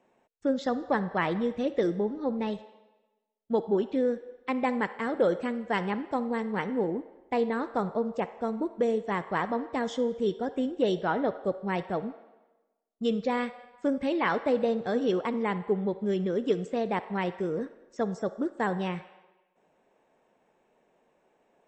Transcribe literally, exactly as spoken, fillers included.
Phương sống quằn quại như thế từ bốn hôm nay. Một buổi trưa, anh đang mặc áo đội khăn và ngắm con ngoan ngoãn ngủ, tay nó còn ôm chặt con búp bê và quả bóng cao su thì có tiếng giày gõ lộc cộc ngoài cổng. Nhìn ra, Phương thấy lão Tây đen ở hiệu Anh làm cùng một người nữa dựng xe đạp ngoài cửa, xồng xộc bước vào nhà.